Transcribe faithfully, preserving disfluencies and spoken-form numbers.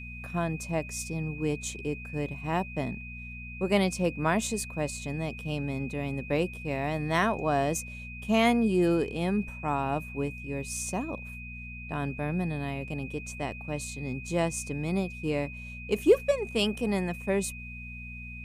context in which it could happen. We're going to take Marcia's question that came in during the break here, and that was, can you improv with yourself? Don Berman and I are going to get to that question in just a minute here. If you've been thinking in the first